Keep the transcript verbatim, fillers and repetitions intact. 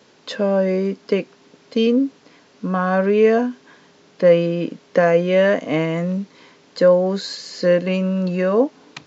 Chao Hick Tin Maria Dyer and Joscelin Yeo